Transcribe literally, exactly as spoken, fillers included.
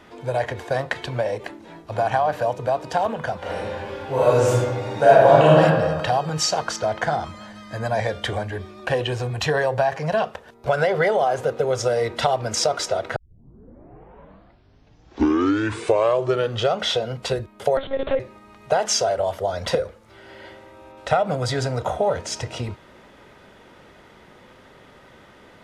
that I could think to make about how I felt about the Taubman Company was that one domain name, taubman sucks dot com. And then I had two hundred pages of material backing it up. When they realized that there was a taubman sucks dot com, they filed an injunction to force me to take that site offline too. Taubman was using the courts to keep